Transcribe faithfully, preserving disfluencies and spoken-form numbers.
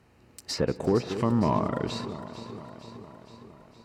Set a course for Mars.